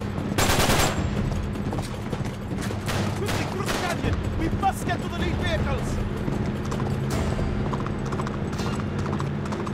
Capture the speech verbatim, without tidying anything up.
Quickly, through the canyon! We must get to the lead vehicles!